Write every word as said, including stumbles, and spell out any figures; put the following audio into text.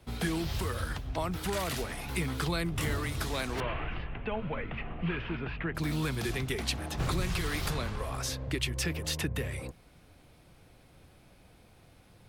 Bill Burr on Broadway in Glengarry Glen Ross. Don't wait. This is a strictly limited engagement. Glengarry Glen Ross. Get your tickets today.